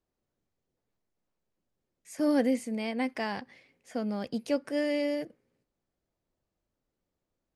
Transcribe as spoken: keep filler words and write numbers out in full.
そうですね。なんか、その、異曲